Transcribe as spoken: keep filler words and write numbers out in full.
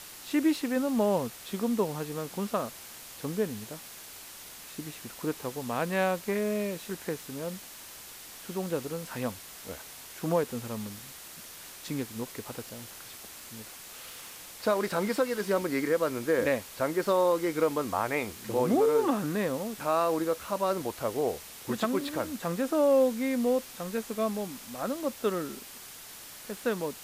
십이 십이는 뭐 지금도 하지만 군사 정변입니다. 십이 십이 쿠데타고 만약에 실패했으면 추종자들은 사형, 네. 주모했던 사람은 징역이 높게 받았지 않을까 싶습니다. 자, 우리 장개석에 대해서 한번 얘기를 해봤는데 네. 장개석의 그런 만행 뭐 너무 많네요. 다 우리가 커버는 못하고 굵직굵직한 장재석이 뭐 장재석가 뭐 많은 것들을 했어요. 뭐